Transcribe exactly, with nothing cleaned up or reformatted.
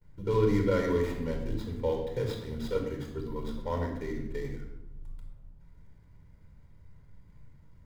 Ability evaluation methods involve testing subjects for the most quantitative data.